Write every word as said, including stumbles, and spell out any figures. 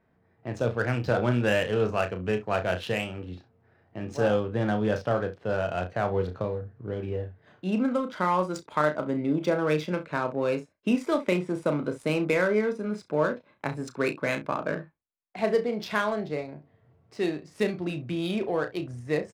And so for him to win that, it was like a big like a change. And so wow. then uh, we uh, started the uh, Cowboys of Color rodeo. Even though Charles is part of a new generation of cowboys, he still faces some of the same barriers in the sport as his great-grandfather. Has it been challenging to simply be or exist